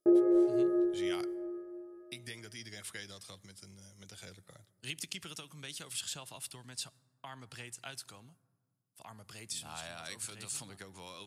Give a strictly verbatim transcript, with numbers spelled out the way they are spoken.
Mm-hmm. Dus ja, ik denk dat iedereen vrede had gehad met een, uh, met een gele kaart. Riep de keeper het ook een beetje over zichzelf af door met zijn armen breed uit te komen? Of armen breed is nou ja, ik, dat vond ik ook wel